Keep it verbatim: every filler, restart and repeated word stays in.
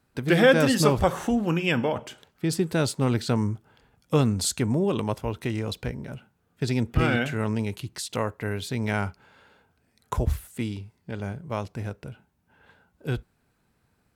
Det, det här drivs av passion enbart. Finns det inte ens något liksom önskemål om att folk ska ge oss pengar? Det finns ingen Patreon, Nej. inga Kickstarters, inga Coffee eller vad allt det heter. Ut-